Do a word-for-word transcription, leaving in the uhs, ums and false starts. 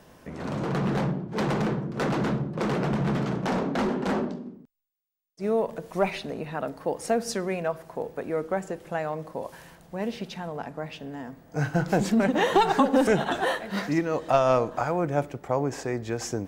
Your aggression that you had on court, so serene off court, but your aggressive play on court, where does she channel that aggression now? You know, uh, I would have to probably say just in